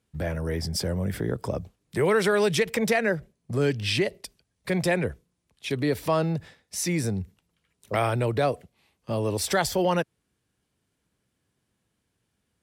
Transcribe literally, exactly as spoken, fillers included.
banner raising ceremony for your club. The Oilers are a legit contender. Legit contender. Should be a fun season, uh, no doubt. A little stressful one.